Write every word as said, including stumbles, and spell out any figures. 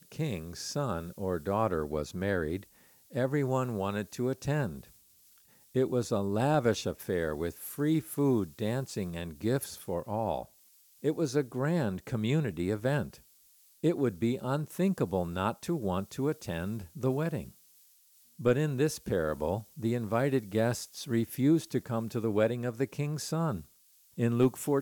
king's son or daughter was married, everyone wanted to attend. It was a lavish affair with free food, dancing, and gifts for all. It was a grand community event. It would be unthinkable not to want to attend the wedding. But in this parable, the invited guests refused to come to the wedding of the king's son. In Luke fourteen,